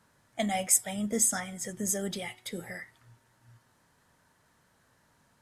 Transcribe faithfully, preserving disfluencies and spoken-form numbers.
And I explained the signs of the zodiac to her.